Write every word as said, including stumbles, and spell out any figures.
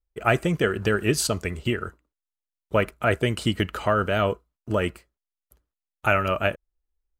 I think there there is something here. Like, I think he could carve out, like, I don't know, I